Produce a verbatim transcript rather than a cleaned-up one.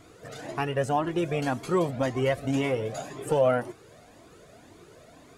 and it has already been approved by the F D A for